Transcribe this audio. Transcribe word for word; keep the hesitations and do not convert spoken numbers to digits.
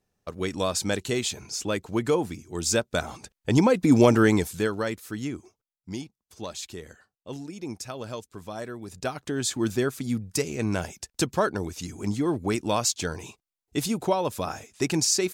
weight loss medications like Wegovy or Zepbound, and you might be wondering if they're right for you. Meet PlushCare, a leading telehealth provider with doctors who are there for you day and night to partner with you in your weight loss journey. If you qualify, they can safely